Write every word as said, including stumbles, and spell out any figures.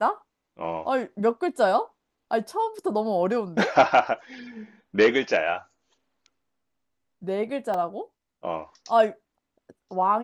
나? 어, 아, 몇 글자야? 아니, 처음부터 너무 어려운데? 네 글자야. 네 글자라고? 어, 아, 왕,